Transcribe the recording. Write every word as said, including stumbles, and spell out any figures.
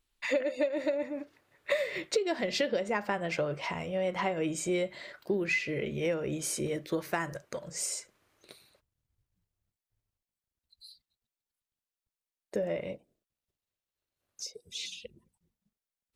这个很适合下饭的时候看，因为它有一些故事，也有一些做饭的东西。对，确实。